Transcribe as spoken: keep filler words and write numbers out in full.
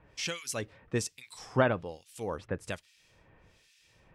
shows like this incredible force that Steph